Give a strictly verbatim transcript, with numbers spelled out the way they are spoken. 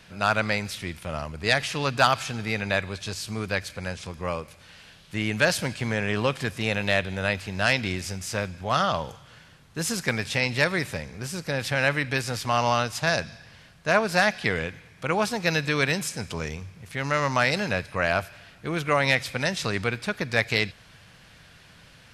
not a Main Street phenomenon. The actual adoption of the internet was just smooth exponential growth. The investment community looked at the internet in the nineteen nineties and said, wow, this is going to change everything. This is going to turn every business model on its head. That was accurate, but it wasn't going to do it instantly. If you remember my internet graph, it was growing exponentially, but it took a decade.